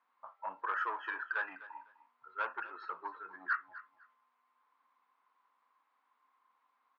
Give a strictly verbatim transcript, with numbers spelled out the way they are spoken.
Он прошел через калитку, запер за собой задвижку.